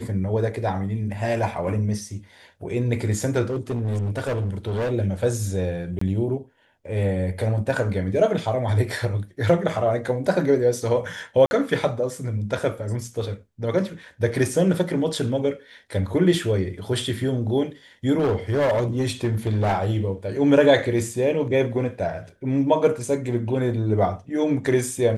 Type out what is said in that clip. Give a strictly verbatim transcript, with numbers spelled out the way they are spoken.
ان هو ده كده عاملين هاله حوالين ميسي. وان كريستيانو، انت قلت ان منتخب البرتغال لما فاز آه، باليورو آه، كان منتخب جامد. يا راجل حرام عليك يا راجل، يا راجل حرام عليك، كان منتخب جامد. بس هو هو كان في حد اصلا المنتخب في ألفين وستاشر ده ما كانش. ده كريستيانو اللي فاكر ماتش المجر، كان كل شويه يخش فيهم جون، يروح يقعد يشتم في اللعيبه وبتاع، يقوم راجع كريستيانو جايب جون التعادل، المجر تسجل الجون اللي بعده، يقوم كريستيانو